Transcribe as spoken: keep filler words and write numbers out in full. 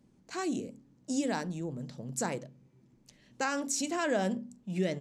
他也依然与我们同在的。当其他人远